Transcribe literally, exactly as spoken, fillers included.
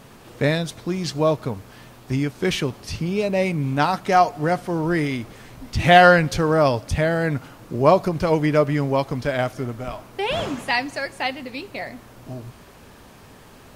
Fans, please welcome the official T N A knockout referee, Taryn Terrell. Taryn, welcome to O V W and welcome to After the Bell. Thanks. I'm so excited to be here. Well,